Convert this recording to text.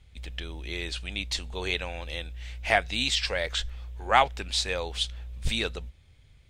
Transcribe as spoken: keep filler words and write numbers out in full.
to do is we need to go ahead on and have these tracks route themselves via the